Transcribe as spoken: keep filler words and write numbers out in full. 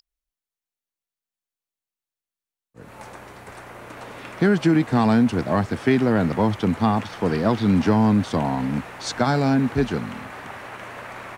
Here's Judy Collins with Arthur Fiedler and the Boston Pops for the Elton John song, Skyline Pigeon.